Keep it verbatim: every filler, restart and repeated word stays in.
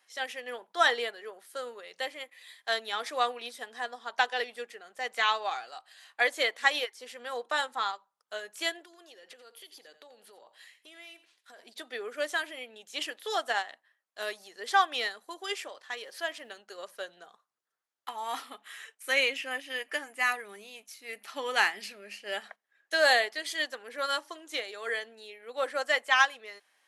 像是那种锻炼的这种氛围，但是呃，你要是玩武力全开的话，大概率就只能在家玩了，而且它也其实没有办法呃监督你的这个具体的动作，因为就比如说像是你即使坐在呃椅子上面挥挥手，它也算是能得分的。哦，所以说是更加容易去偷懒，是不是？对，就是怎么说呢，风解游人，你如果说在家里面